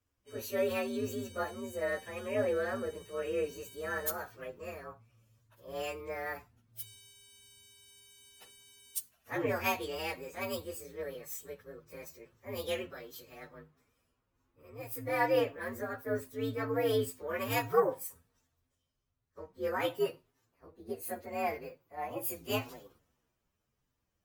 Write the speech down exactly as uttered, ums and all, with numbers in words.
We'll show you how to use these buttons. Uh, primarily what I'm looking for here is just the on-off right now. And uh, I'm real happy to have this. I think this is really a slick little tester. I think everybody should have one. And that's about it. Runs off those three double A's, four and a half volts. Hope you liked it. Hope you get something out of it. Uh, incidentally,